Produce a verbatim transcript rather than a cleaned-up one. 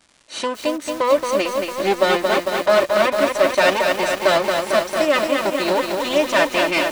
Shooting sports में revolver और अर्ध स्वचालित पिस्तौल सबसे अधिक उपयोग किए जाते हैं।